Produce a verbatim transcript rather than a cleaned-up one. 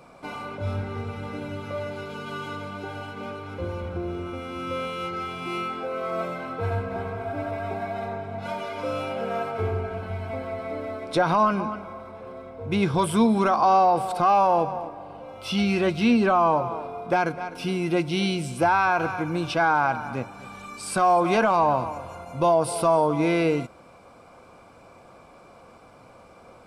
جهان بی حضور آفتاب تیرگی را در تیرگی ضرب می کرد، سایه را با سایه